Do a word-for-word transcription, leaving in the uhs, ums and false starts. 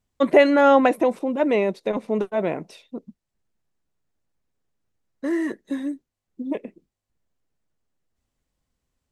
Não tem, não, mas tem um fundamento, tem um fundamento.